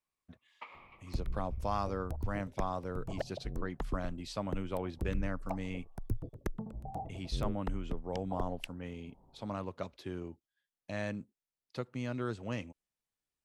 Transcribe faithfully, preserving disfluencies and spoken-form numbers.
He's a proud father, grandfather. He's just a great friend. He's someone who's always been there for me. He's someone who's a role model for me, someone I look up to, and took me under his wing.